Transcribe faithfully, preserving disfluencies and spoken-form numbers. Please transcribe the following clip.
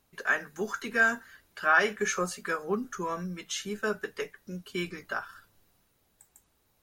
Ein wuchtiger dreigeschossiger Rundturm mit schiefergedecktem Kegeldach.